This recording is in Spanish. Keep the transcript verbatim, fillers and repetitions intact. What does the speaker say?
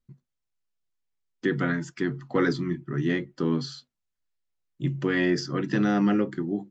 qué planes, qué, cuáles son mis proyectos. Y pues ahorita nada más lo que busco